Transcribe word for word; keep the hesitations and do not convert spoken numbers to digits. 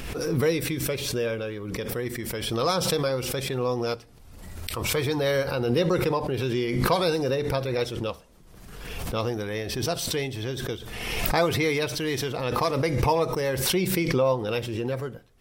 very few fish there now. You would get very few fish. And the last time I was fishing along that, I was fishing there, and the neighbour came up and he says, "You caught anything today, Patrick?" I says, "Nothing. Nothing today." And he says, "That's strange," he says, "because I was here yesterday," he says, "and I caught a big pollock there, three feet long." And I says, "You never did."